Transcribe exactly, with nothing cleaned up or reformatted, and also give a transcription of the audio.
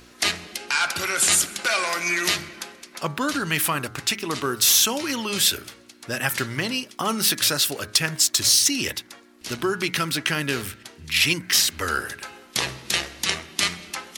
I put a spell on you. A birder may find a particular bird so elusive that after many unsuccessful attempts to see it, the bird becomes a kind of jinx bird.